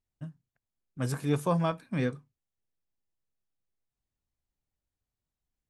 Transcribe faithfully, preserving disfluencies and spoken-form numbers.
né? Mas eu queria formar primeiro.